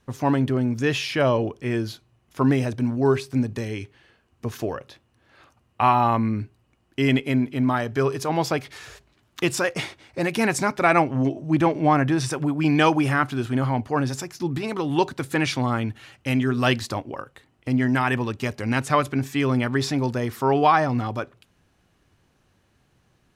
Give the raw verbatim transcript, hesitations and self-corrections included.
performing doing this show is, for me, has been worse than the day before it. Um, in in in my ability, it's almost like it's like, and again, it's not that I don't we don't want to do this. It's that we we know we have to do this. We know how important it is. It's like being able to look at the finish line and your legs don't work and you're not able to get there. And that's how it's been feeling every single day for a while now. But